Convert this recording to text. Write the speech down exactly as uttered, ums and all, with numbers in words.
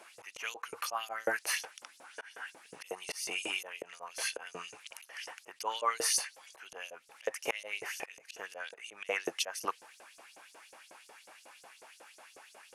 the Joker cards. Then you see here, you know, some, the doors to the Batcave. Actually, he made it just look